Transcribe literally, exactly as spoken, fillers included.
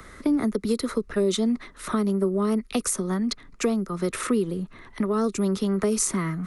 And the beautiful Persian, finding the wine excellent, drank of it freely, and while drinking they sang.